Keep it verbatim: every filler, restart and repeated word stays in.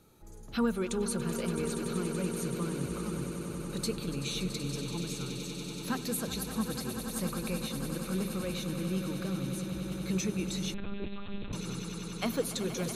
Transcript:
However, it also has areas with high rates of violent crime, particularly shootings and homicides. Factors such as poverty, segregation, and the proliferation of illegal guns contribute to efforts to address